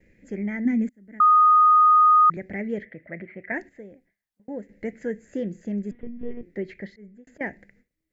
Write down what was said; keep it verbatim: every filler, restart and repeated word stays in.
анализ для проверки квалификации ГОСТ пятьсот семь семьдесят девять точка шестьдесят.